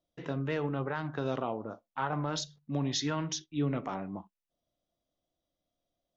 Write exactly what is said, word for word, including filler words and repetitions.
Té també una branca de roure, armes, municions i una palma.